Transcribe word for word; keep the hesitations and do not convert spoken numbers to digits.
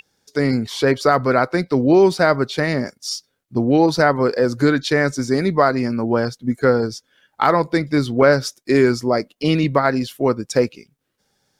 thing shapes out. But I think the Wolves have a chance. The Wolves have a, as good a chance as anybody in the West, because I don't think this West is like anybody's for the taking.